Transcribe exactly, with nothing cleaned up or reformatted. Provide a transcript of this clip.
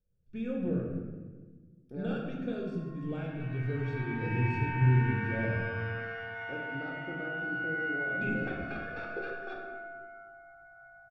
Spielberg, yeah. Not because of the lack of diversity that his hit movies are. But not for nineteen forty-one. Yeah.